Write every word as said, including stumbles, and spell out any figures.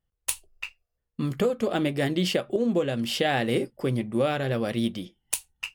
Mtoto amegandisha umbo la mshale kwenye duara la waridi.